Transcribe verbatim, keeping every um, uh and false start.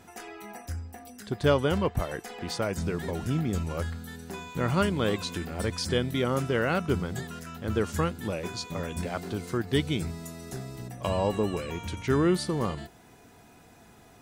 To tell them apart, besides their bohemian look, their hind legs do not extend beyond their abdomen, and their front legs are adapted for digging, all the way to Jerusalem.